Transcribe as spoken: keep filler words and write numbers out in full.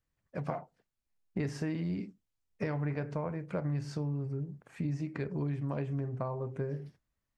Epá, esse aí é obrigatório para a minha saúde física, hoje mais mental até.